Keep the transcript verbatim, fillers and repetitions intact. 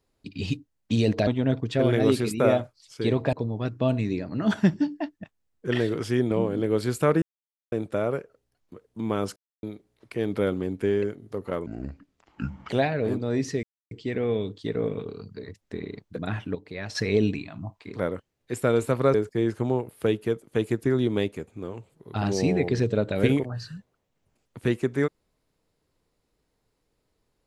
Y, y el talento, yo no he escuchado El a nadie negocio que está, diga, quiero sí. cantar como Bad Bunny, digamos, ¿no? El negocio, sí, no, el negocio está ahorita en intentar más que en realmente tocar. Claro, En- uno dice, quiero, quiero, este, más lo que hace él, digamos, que claro. Está esta frase es que es como fake it, fake it till you make it, ¿no? así, ¿de qué Como se trata? A ver fin, cómo es eso. fake it till